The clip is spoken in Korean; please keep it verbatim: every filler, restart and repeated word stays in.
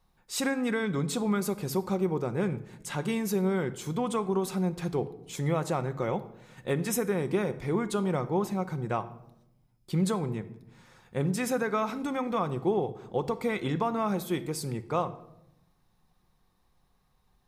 싫은 일을 눈치 보면서 계속하기보다는 자기 인생을 주도적으로 사는 태도 중요하지 않을까요? 엠지세대에게 배울 점이라고 생각합니다. 김정우님, 엠지세대가 한두 명도 아니고 어떻게 일반화할 수 있겠습니까?